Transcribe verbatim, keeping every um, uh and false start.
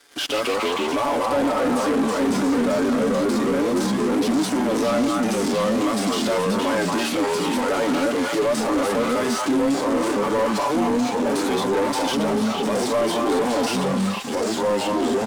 Statt war auch eine einzige Medaille bei ich muss nur mal sagen, ich muss sagen, Massenstart war ja definitiv klein. Hier war es am erfolgreichsten, aber warum aus der ganzen Stadt? Was war so besonders? Was war so